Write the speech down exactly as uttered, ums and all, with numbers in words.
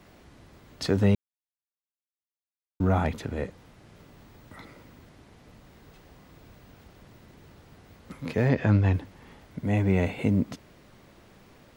to the right of it. Okay, and then maybe a hint